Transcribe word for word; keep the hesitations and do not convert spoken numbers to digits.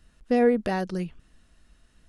Very badly.